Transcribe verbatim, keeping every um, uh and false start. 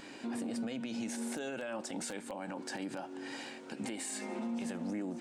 I think it's maybe his third outing so far in Octava, but this is a real